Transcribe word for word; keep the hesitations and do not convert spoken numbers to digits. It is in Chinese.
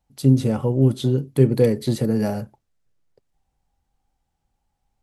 金钱和物质，对不对？之前的人，